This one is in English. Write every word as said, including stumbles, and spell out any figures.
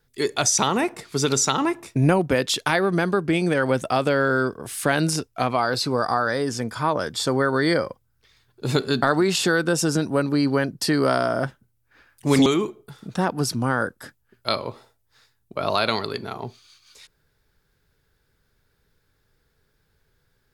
A Sonic? Was it a Sonic? No, bitch. I remember being there with other friends of ours who were R As in college. So where were you? Are we sure this isn't when we went to... Uh, when you... That was Mark. Oh. Well, I don't really know.